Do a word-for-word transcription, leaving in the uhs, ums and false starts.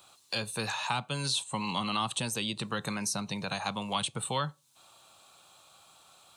if it happens from on an off chance that YouTube recommends something that I haven't watched before,